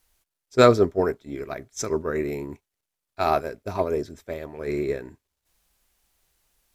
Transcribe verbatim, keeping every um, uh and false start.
So that was important to you, like celebrating uh, the, the holidays with family and